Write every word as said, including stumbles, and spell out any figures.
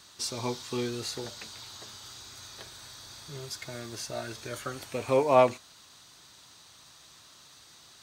So hopefully this will, you know, it's kind of a size difference, but ho uh,